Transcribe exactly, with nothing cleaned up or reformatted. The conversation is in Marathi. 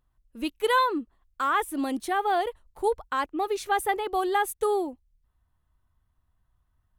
विक्रम! आज मंचावर खूप आत्मविश्वासाने बोललास तू!